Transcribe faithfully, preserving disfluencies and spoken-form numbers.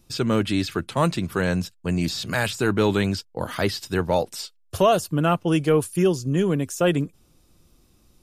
emojis for taunting friends when you smash their buildings or heist their vaults. Plus, Monopoly Go feels new and exciting